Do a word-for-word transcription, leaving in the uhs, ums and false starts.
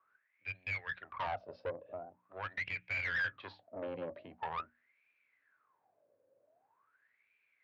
the networking process and, and wanting to get better at just meeting people and